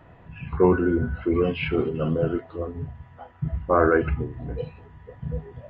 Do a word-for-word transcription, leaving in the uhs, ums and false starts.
Broadly influential in American far-right movement.